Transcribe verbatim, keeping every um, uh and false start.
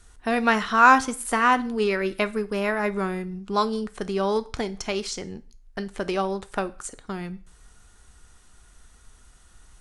Oh, my heart is sad and weary everywhere I roam, longing for the old plantation and for the old folks at home.